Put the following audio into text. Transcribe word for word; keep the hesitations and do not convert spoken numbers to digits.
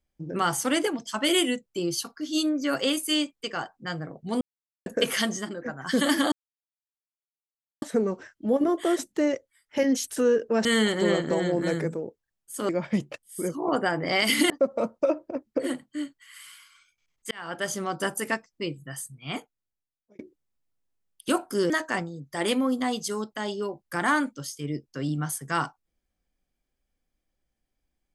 まあ、それでも食べれるっていう食品上、衛生ってか、なんだろう、ものって感じなのかな。その、ものとして変質はしたことだと思うんだけど、そう、そうだね。じゃあ、私も雑学クイズ出すね。よく中に誰もいない状態をガランとしてると言いますが、